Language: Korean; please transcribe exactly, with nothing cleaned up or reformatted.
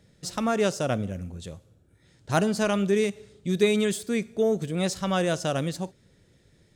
사마리아 사람이라는 거죠. 다른 사람들이 유대인일 수도 있고 그중에 사마리아 사람이 석